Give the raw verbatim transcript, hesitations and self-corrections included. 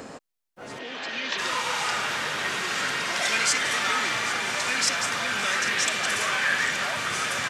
forty years ago. twenty-sixth of June, twenty-sixth of June nineteen seventy-one.